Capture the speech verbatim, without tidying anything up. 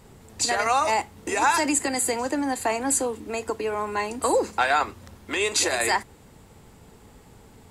Cheryl? Uh, yeah? He said he's going to sing with him in the final, so make up your own mind. Oh. I am. Me and Shay. Exactly.